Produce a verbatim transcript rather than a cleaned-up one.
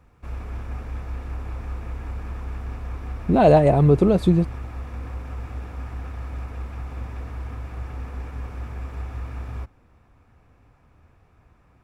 لا لا يا عم، بترول اسيوط.